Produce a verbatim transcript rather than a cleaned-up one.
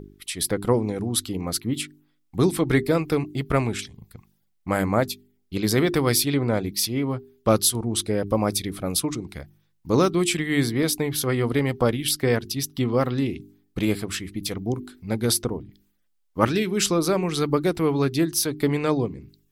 чистокровный русский москвич, был фабрикантом и промышленником. Моя мать, Елизавета Васильевна Алексеева, по отцу русская, по матери француженка, была дочерью известной в свое время парижской артистки Варлей, приехавшей в Петербург на гастроли. Варлей вышла замуж за богатого владельца каменоломен.